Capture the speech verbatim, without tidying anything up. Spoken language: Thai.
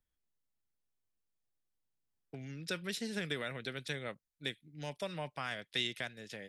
ผมจะไม่ใช่เชิงเด็กแว้นผมจะเป็นเชิงแบบเด็กมอต้นมอปลายแบบตีกันเฉย